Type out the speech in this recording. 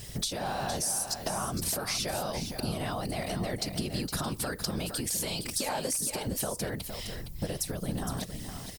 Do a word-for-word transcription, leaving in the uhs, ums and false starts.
just um, for show, you know, and they're and they're to give you comfort, to make you think, yeah, this is getting filtered, but it's really not.